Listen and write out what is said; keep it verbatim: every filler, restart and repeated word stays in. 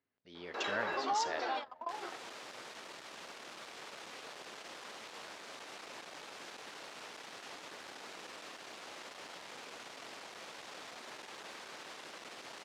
The year turns, he said.